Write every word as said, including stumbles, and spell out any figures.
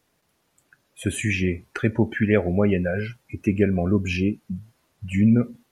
Ce sujet, très populaire au Moyen Âge, est également l'objet d'une